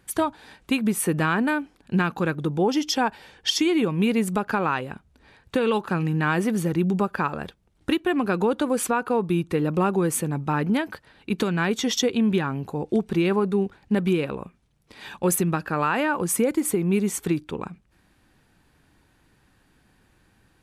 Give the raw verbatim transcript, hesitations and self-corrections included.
Sto, tih bi se dana, nakorak do Božića, širio miris bakalaja. To je lokalni naziv za ribu bakalar. Priprema ga gotovo svaka obitelj, a blaguje se na badnjak i to najčešće in bianco, u prijevodu na bijelo. Osim bakalaja, osjeti se i miris fritula.